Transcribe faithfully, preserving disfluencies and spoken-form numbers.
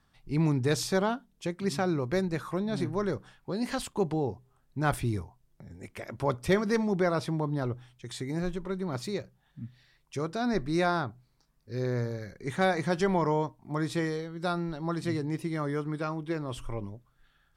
Ήμουν τέσσερα και έκλεισα άλλο πέντε χρόνια συμβόλαιο. Εγώ δεν είχα σκοπό να φύγω. Ποτέ δεν μου πέρασε από μυαλό. Και ξεκίνησα και προετοιμασία. Mm. Και όταν πήγα, ε, είχα, είχα και μωρό, μόλις, ήταν, μόλις γεννήθηκε ο γιος μου, ήταν ούτε ενός χρόνου.